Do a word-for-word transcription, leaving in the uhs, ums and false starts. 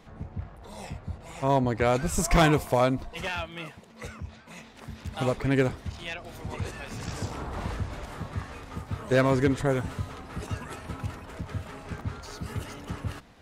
Oh my god, this is kind of fun. You got me. Hold oh, up, can I get a... He had to overload his head. Damn, I was gonna try to...